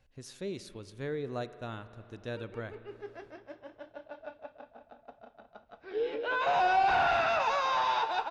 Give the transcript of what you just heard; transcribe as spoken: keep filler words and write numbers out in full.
His face was very like that of the dead Abrek.